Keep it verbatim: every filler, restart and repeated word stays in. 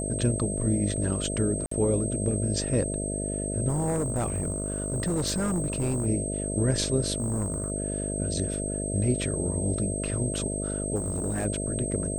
A gentle breeze now stirred the foliage above his head and all about him, until the sound became a restless murmur, as if nature were holding counsel over the lad's predicament.